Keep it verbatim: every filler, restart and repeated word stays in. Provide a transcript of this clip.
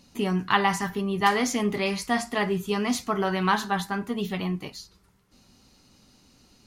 a las afinidades entre estas tradiciones por lo demás bastante diferentes.